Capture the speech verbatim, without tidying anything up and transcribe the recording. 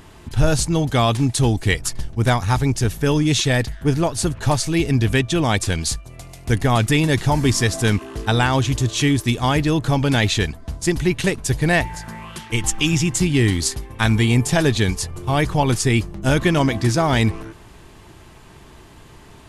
Personal garden toolkit without having to fill your shed with lots of costly individual items. The Gardena Combi system allows you to choose the ideal combination. Simply click to connect. It's easy to use, and the intelligent, high-quality, ergonomic design